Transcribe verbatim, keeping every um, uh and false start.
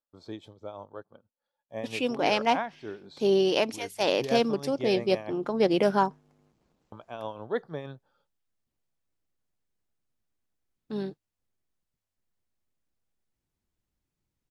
Stream của em đấy. Thì em chia sẻ thêm một chút về việc công việc ấy được không? Ừ.